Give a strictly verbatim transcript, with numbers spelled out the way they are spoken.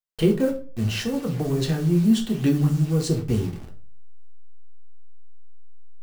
Take her and show the boys how you used to do when you was a baby.